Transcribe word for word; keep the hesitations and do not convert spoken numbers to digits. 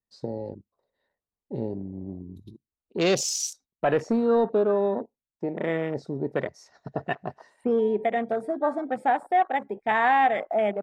Sí. Em, es parecido, pero tiene sus diferencias. Sí, pero entonces vos empezaste a practicar eh,